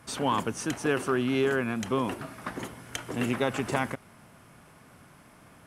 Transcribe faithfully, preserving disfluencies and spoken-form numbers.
swamp. It sits there for a year and then boom. And you got your tack.